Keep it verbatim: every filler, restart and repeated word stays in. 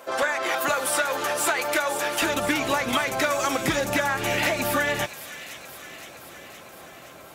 Rap, flow so psycho, kill the beat like Michael. I'm a good guy, hey friend.